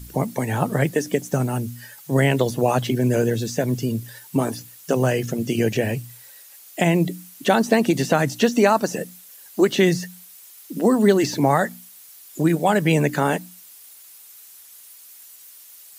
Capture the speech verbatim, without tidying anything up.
point, point out, right? This gets done on Randall's watch, even though there's a seventeen-month delay from D O J. And John Stankey decides just the opposite, which is we're really smart. We want to be in the con.